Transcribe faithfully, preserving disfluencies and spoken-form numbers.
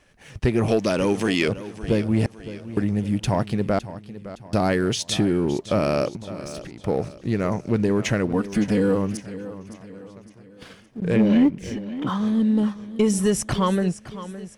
They could hold that over you. Like we have a recording of you talking about desires to uh, people, you know, when they were trying to work through their own. What? Um, is this common?